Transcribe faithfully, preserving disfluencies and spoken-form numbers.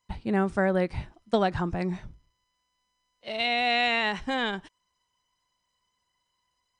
you know, for like the leg humping. Eh, huh.